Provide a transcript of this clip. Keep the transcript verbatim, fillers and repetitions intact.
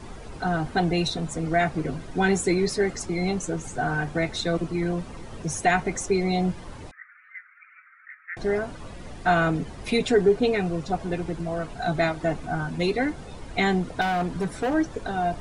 uh, foundations in Rapido. One is the user experience, as uh, Greg showed you, the staff experience, et cetera. Um, future looking, and we'll talk a little bit more about that uh, later. And um, the fourth uh,